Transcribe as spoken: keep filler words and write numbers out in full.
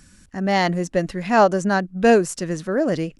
A man who's been through hell does not boast of his virility.